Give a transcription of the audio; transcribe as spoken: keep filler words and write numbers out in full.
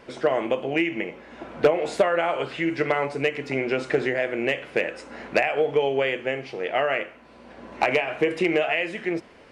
strong, but believe me, don't start out with huge amounts of nicotine just because you're having nic fits. That will go away eventually. All right, I got fifteen mil. As you can